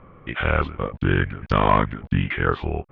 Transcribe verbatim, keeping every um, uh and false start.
It has a big dog, be careful.